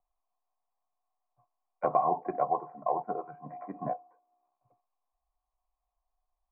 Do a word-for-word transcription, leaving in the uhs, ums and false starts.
Er behauptet, er wurde von Außerirdischen gekidnappt.